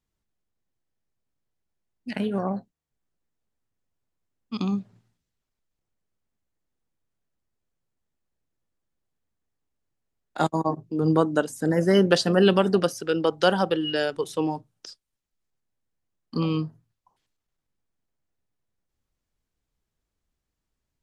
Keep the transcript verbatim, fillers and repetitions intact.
ايوه. م- اه بنبدر الصينية زي البشاميل برضو، بس بنبدرها بالبقسماط. امم.